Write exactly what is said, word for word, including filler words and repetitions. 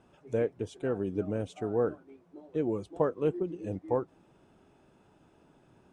that discovery the master worked. It was part liquid and part